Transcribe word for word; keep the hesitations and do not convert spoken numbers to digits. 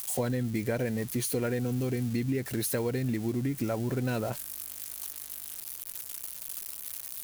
Joanen bigarren epistolaren ondoren Biblia kristauaren libururik laburrena da.